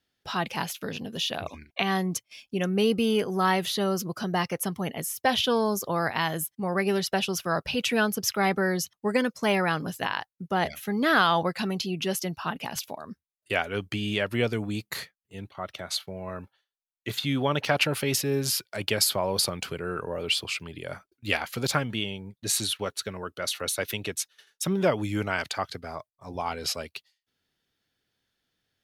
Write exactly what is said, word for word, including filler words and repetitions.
podcast version of the show. Mm-hmm. And, you know, maybe live shows will come back at some point as specials or as more regular specials for our Patreon subscribers. We're going to play around with that. But yeah. for now, we're coming to you just in podcast form. Yeah, it'll be every other week in podcast form. If you want to catch our faces, I guess follow us on Twitter or other social media. Yeah, for the time being, this is what's going to work best for us. I think it's something that we, you and I have talked about a lot is like,